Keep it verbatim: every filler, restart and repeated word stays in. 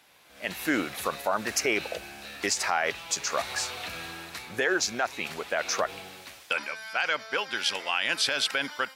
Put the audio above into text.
And food from farm to table is tied to trucks. There's nothing without trucking. The Nevada Builders Alliance has been